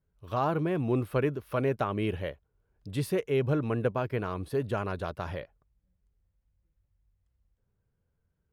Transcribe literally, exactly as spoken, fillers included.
غار میں منفرد فنِ تعمیر ہے جسے ایبھل منڈپا کے نام سے جانا جاتا ہے۔